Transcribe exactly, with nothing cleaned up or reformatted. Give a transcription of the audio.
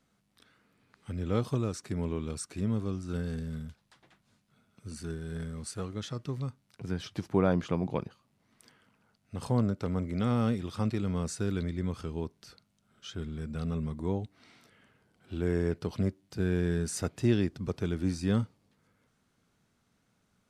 אני לא יכול להסכים או לא להסכים, אבל זה, זה עושה הרגשה טובה. זה שיתוף פעולה עם שלמה גרוניך. נכון, את המנגינה הלחנתי למעשה למילים אחרות של דן אלמגור, לתוכנית סאטירית בטלוויזיה,